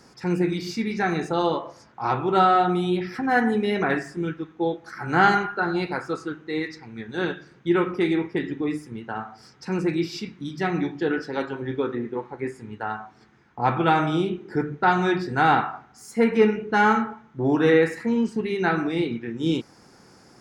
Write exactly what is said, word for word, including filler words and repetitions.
창세기 십이 장에서 아브라함이 하나님의 말씀을 듣고 가나안 땅에 갔었을 때의 장면을 이렇게 기록해 주고 있습니다. 창세기 십이 장 육 절을 제가 좀 읽어드리도록 하겠습니다. 아브라함이 그 땅을 지나 세겜 땅 모래 상수리 나무에 이르니